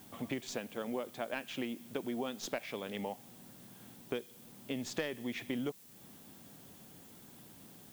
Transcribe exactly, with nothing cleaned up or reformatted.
computer center and worked out actually that we weren't special anymore, that instead we should be looking